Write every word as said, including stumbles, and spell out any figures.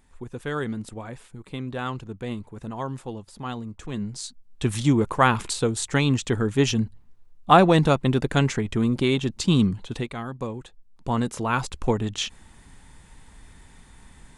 with the ferryman's wife, who came down to the bank with an armful of smiling twins, to view a craft so strange to her vision, I went up into the country to engage a team to take our boat upon its last portage.